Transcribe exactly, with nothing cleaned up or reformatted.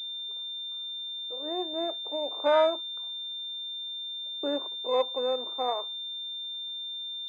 We need to help this broken heart.